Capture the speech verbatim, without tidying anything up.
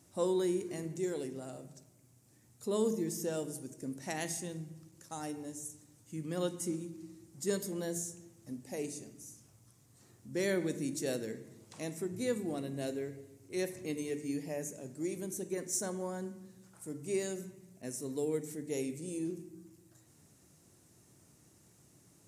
holy and dearly loved, clothe yourselves with compassion, kindness, humility, gentleness, and patience. Bear with each other and forgive one another. If any of you has a grievance against someone, forgive as the Lord forgave you.